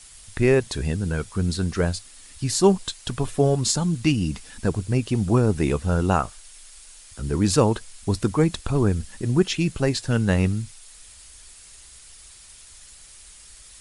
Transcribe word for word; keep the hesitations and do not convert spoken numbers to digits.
appeared to him in her crimson dress, he sought to perform some deed that would make him worthy of her love, and the result was the great poem in which he placed her name